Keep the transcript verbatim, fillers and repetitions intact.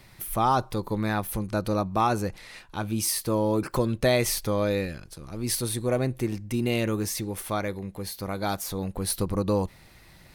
fatto, come ha affrontato la base, ha visto il contesto e insomma, ha visto sicuramente il dinero che si può fare con questo ragazzo, con questo prodotto.